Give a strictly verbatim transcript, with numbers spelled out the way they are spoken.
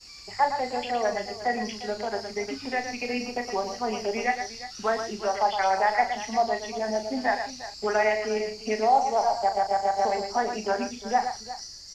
خلفك شواذ تستلم مشكلات رسیدگی صورت بگیرید که توانایی دارید باید اضافه شود. اگر شما در جریان هستید در ولایت هرات و سایت‌های اداری صورت